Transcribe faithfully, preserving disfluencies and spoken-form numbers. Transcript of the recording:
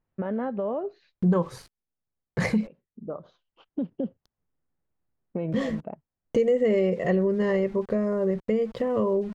Mana dos. Dos. Ok, dos. Me encanta. ¿Tienes eh, alguna época de fecha o